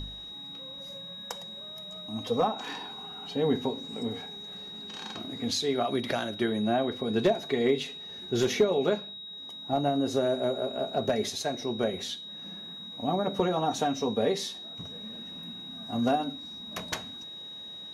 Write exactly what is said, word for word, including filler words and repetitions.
onto that. See, we put, we've, you can see what we're kind of doing there. We put in the depth gauge, there's a shoulder, and then there's a, a, a base, a central base. Well, I'm going to put it on that central base, and then